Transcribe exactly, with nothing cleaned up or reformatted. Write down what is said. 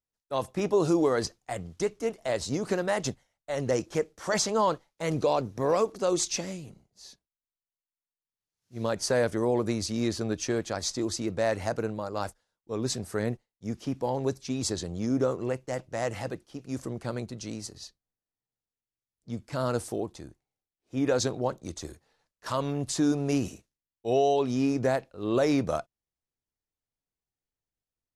of people who were as addicted as you can imagine, and they kept pressing on, and God broke those chains. You might say, after all of these years in the church, I still see a bad habit in my life. Well, listen, friend, you keep on with Jesus, and you don't let that bad habit keep you from coming to Jesus. You can't afford to. He doesn't want you to. Come to me, all ye that labor